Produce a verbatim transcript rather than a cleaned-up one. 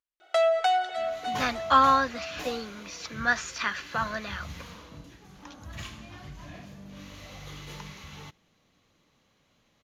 Then all the things must have fallen out.